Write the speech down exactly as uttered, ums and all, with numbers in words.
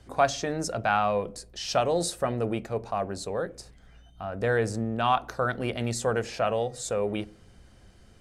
Questions about shuttles from the We-Ko-Pa Resort. Uh, there is not currently any sort of shuttle, so we